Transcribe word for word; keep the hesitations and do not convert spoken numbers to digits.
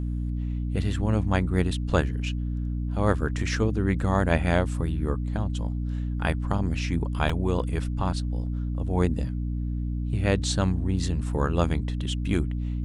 It is one of my greatest pleasures. However, to show the regard I have for your counsel, I promise you I will, if possible, avoid them. He had some reason for loving to dispute,